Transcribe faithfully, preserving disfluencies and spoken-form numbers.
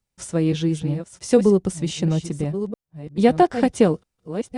в своей жизни все было посвящено тебе. Я так хотел,